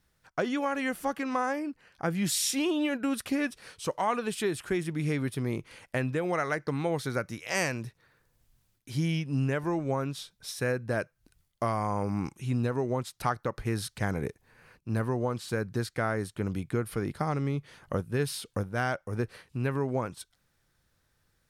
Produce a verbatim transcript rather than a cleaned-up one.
Are you out of your fucking mind? Have you seen your dude's kids? So all of this shit is crazy behavior to me. And then what I like the most is at the end, he never once said that, um, he never once talked up his candidate. Never once said this guy is going to be good for the economy or this or that or this. Never once.